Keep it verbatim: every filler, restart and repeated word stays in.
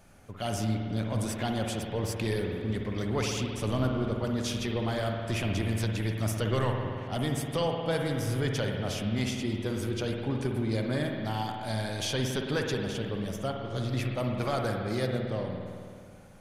Z okazji odzyskania przez Polskę niepodległości wsadzone były dokładnie trzeciego maja tysiąc dziewięćset dziewiętnastego roku. A więc to pewien zwyczaj w naszym mieście i ten zwyczaj kultywujemy na sześćsetlecie naszego miasta. Posadziliśmy tam dwa dęby. Jeden to